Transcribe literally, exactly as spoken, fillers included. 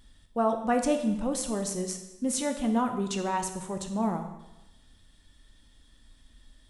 Well, by taking post horses, Monsieur cannot reach Arras before tomorrow.